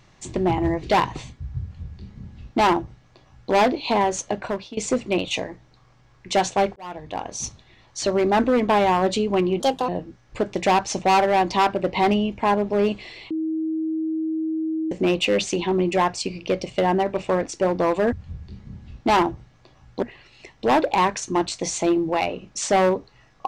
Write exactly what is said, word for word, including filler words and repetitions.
the manner of death. Now, blood has a cohesive nature, just like water does. So remember in biology when you uh, put the drops of water on top of the penny, probably, with nature, see how many drops you could get to fit on there before it spilled over? Now, blood acts much the same way. So